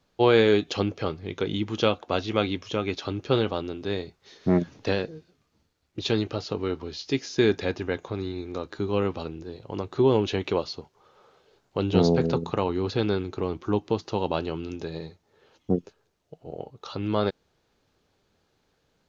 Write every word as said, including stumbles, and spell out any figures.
그거의 전편, 그러니까 이 부작, 마지막 이 부작의 전편을 봤는데, 음, 데, 미션 임파서블 뭐 식스 데드 레커닝인가 그거를 봤는데, 어, 난 그거 너무 재밌게 봤어. 완전 어, 스펙터클하고 요새는 그런 블록버스터가 많이 없는데, 음, 어, 간만에